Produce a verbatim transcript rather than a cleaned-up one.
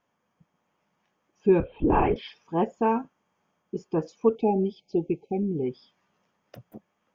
Für Fleischfresser ist das Futter nicht so bekömmlich.